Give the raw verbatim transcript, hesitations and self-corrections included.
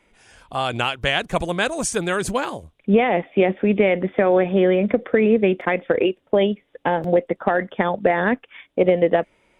Uh, not bad. Couple of medalists in there as well. Yes, yes, we did. So Haley and Capri, they tied for eighth place um, with the card count back. It ended up